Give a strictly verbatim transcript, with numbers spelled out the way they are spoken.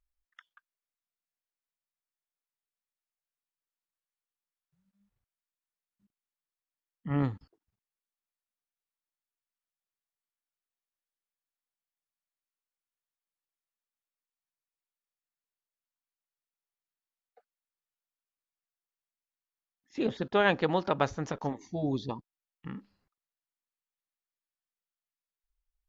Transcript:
Mm. Sì, è un settore anche molto abbastanza confuso. Mm.